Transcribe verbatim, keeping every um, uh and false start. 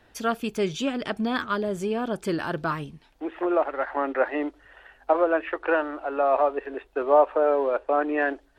في تشجيع الأبناء على زيارة الأربعين. بسم الله الرحمن الرحيم. أولا شكرا على هذه الاستضافة، وثانيا